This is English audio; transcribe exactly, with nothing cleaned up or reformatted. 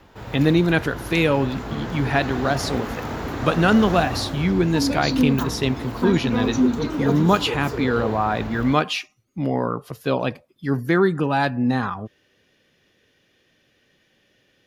And then even after it failed, you had to wrestle with it. But nonetheless, you and this guy came to the same conclusion that it, you're much happier alive. You're much more fulfilled. Like, you're very glad now